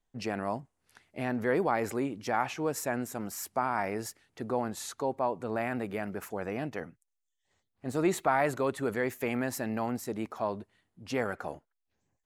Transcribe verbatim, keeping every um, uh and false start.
general. And very wisely, Joshua sends some spies to go and scope out the land again before they enter. And so these spies go to a very famous and known city called Jericho.